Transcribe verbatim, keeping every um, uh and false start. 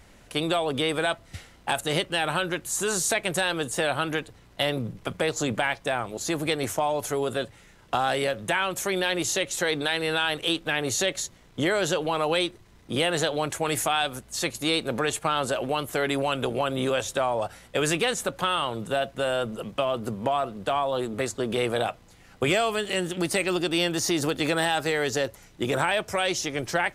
King Dollar gave it up after hitting that one hundred. This is the second time it's hit one hundred and basically backed down. We'll see if we get any follow-through with it. Uh, yeah, down three ninety-six, trading ninety-nine eight ninety-six. Euro's at one oh eight. Yen is at one twenty-five sixty-eight, and the British pound's at one thirty-one to one U S dollar. It was against the pound that the, the, the dollar basically gave it up. We go over and we take a look at the indices. What you're going to have here is that you get higher price, you contract